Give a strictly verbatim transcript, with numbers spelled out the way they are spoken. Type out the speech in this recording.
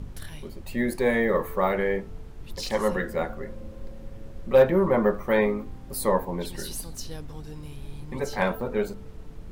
Was it Tuesday or Friday? I can't remember exactly. But I do remember praying the Sorrowful Mysteries. In the pamphlet, there's a